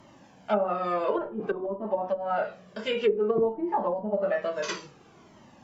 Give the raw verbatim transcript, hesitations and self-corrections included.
uh what if the water bottle okay okay the the location of the water bottle matters I think